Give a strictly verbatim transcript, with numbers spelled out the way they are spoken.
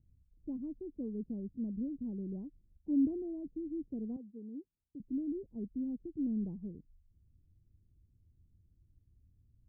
सहाशे चव्वेचाळीस मध्ये झालेल्या कुंभमेळ्याची ही सर्वात जुनी टिकलेली ऐतिहासिक नोंद आहे.